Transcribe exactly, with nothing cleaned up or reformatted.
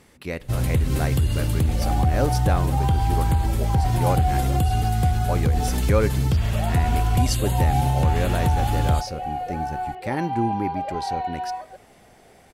get ahead in life is by bringing someone else down, because you don't have to focus on your inadequacies or your insecurities and make peace with them, or realize that there are certain things that you can do maybe to a certain extent